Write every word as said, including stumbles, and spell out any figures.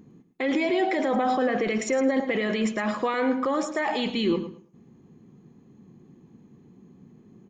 El diario quedó bajo la dirección del periodista Juan Costa y Diu.